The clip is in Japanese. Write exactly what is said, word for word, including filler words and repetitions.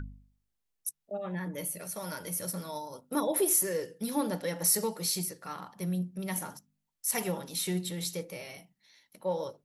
そうなんですよ。そうなんですよ。その、まあ、オフィス、日本だとやっぱすごく静かで、み、皆さん作業に集中してて、でこ